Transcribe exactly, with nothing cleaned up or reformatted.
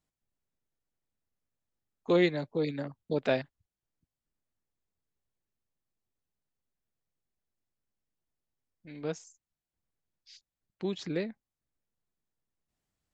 कोई ना कोई ना, होता है। बस पूछ ले।